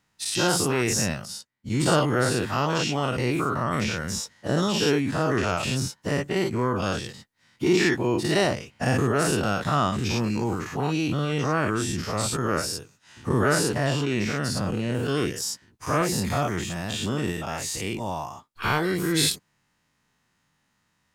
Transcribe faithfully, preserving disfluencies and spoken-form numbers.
Just wait now. You tell Progressive how much you want to pay for car insurance, and they'll show you coverage options that fit your budget. Get your quote today at Progressive dot com, showing over twenty-eight million drivers who trust Progressive. Progressive Casualty Insurance Company and affiliates. Price and coverage match limited by state law. Hiring for